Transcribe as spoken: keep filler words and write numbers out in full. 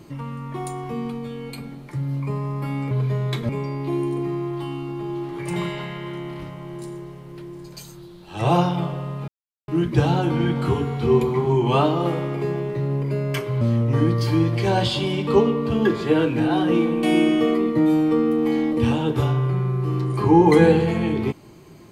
歌うことは難しいことじゃない、ただ声